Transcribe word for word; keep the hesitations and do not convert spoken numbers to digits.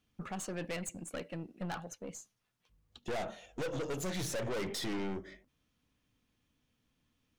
impressive advancements like in, in that whole space. Yeah, let's actually segue to